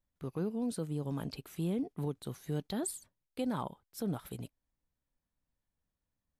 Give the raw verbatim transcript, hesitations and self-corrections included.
Berührung sowie Romantik fehlen. Wozu führt das? Genau, zu noch weniger.